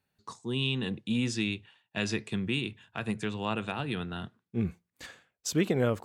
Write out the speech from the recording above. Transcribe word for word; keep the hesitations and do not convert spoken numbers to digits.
clean and easy as it can be. I think there's a lot of value in that. Mm. Speaking of